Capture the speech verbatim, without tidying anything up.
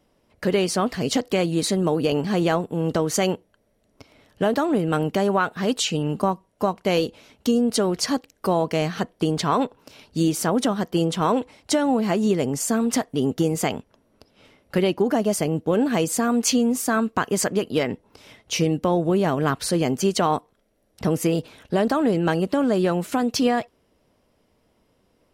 佢哋所提出嘅預算模型係有誤導性。兩黨聯盟計劃喺全國各地建造七個嘅核電廠，而首座核電廠將會喺二零三七年建成。佢哋估計嘅成本係三千三百一十億元，全部會由納稅人資助。同時，兩黨聯盟亦都利用 Frontier